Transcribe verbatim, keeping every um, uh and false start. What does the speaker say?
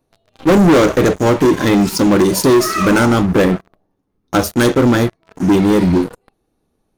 When you are at a party and somebody says banana bread, a sniper might be near you.